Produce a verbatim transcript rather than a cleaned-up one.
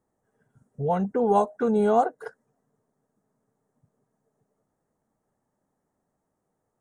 Want to walk to New York?